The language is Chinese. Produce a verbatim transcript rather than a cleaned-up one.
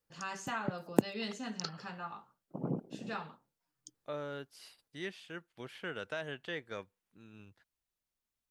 它下了国内院线才能看到，是这样吗？呃，其实不是的，但是这个，嗯，